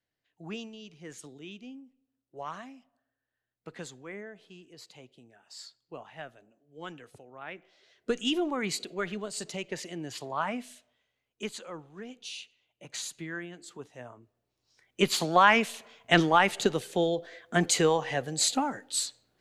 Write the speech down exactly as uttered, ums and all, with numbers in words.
We need his leading. Why? Because where he is taking us, well, heaven, wonderful, right? But even where, he's, where he wants to take us in this life, it's a rich experience with him. It's life and life to the full until heaven starts.